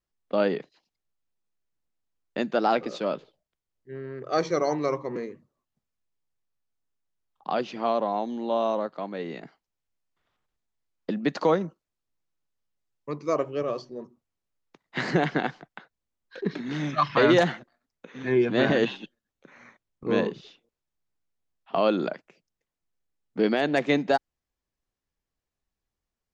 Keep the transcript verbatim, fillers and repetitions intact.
طيب، انت اللي عليك السؤال. مم، اشهر عملة رقمية. اشهر عملة رقمية، البيتكوين. وانت تعرف غيرها اصلا؟ صح يا اسطى. هي. هي فعلا. ماشي. أوه. ماشي. هقول لك، بما انك انت